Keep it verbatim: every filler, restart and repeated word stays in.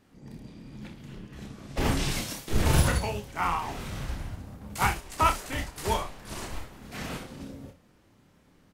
Triple down. Fantastic work.